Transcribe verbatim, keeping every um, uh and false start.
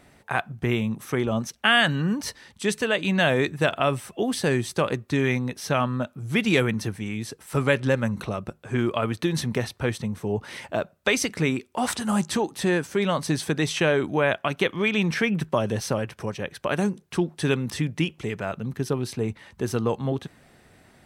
at being freelance. And just to let you know that I've also started doing some video interviews for Red Lemon Club, who I was doing some guest posting for. Uh, basically, often I talk to freelancers for this show where I get really intrigued by their side projects, but I don't talk to them too deeply about them because obviously there's a lot more to